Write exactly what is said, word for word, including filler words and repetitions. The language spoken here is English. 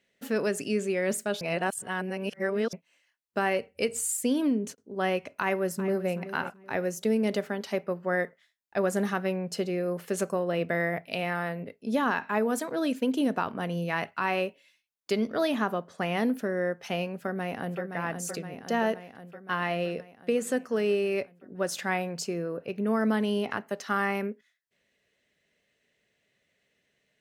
if it was easier, especially at us on the gear wheel. But it seemed like I was moving up. I was doing a different type of work. I wasn't having to do physical labor. And yeah, I wasn't really thinking about money yet. I didn't really have a plan for paying for my undergrad my, student my, debt. My, under my, I my, basically my, was trying to ignore money at the time.